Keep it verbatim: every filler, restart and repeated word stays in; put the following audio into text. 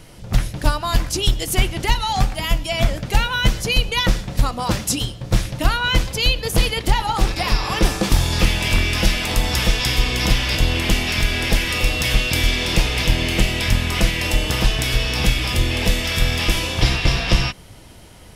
Come on, team, let's take the devil down, yeah. Come on, team, now. Come on, team. Come on, team, let's take the devil down.